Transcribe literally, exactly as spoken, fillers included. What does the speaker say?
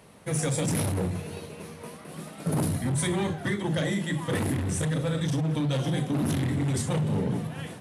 E o senhor Pedro Caíque Freire, secretário adjunto da Juventude e Desporto.